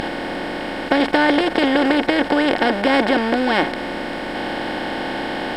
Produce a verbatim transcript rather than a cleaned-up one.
पंजताली किलोमीटर कोई अग्गै जम्मू ऐ।